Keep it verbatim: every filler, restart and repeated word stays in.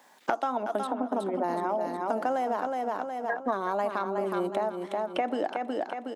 เราต้องเป็นคนชอบขนมอยู่แล้วต้องก็เลยแบบหาอะไรทำอะไรแก้แก้เบื่อแก้เบื่อแก้เบื่อ